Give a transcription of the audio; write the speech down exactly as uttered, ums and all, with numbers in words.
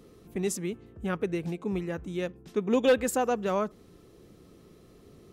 Finish भी यहाँ पे देखने को मिल जाती है। तो ब्लू कलर के साथ आप जावा